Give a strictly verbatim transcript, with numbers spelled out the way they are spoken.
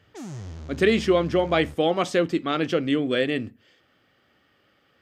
On today's show, I'm joined by former Celtic manager Neil Lennon.